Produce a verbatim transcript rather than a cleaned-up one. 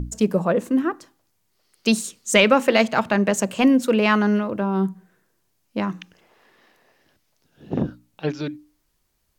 dir geholfen hat? Dich selber vielleicht auch dann besser kennenzulernen oder ja? Also